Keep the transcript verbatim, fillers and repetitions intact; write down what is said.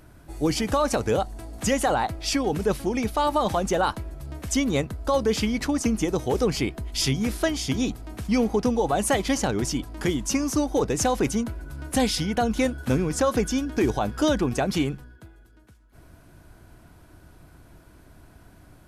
我是高小德，接下来是我们的福利发放环节啦。今年高德十一出行节的活动是十一分十亿，用户通过玩赛车小游戏可以轻松获得消费金，在十一当天能用消费金兑换各种奖品。